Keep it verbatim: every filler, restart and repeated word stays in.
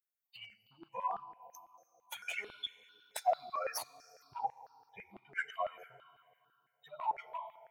Die U-Bahn verkehrt teilweise noch den Mittelstreifen der Autobahn.